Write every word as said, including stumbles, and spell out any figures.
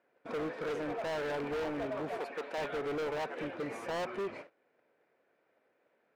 Per ripresentare agli uomini il buffo spettacolo dei loro atti impensati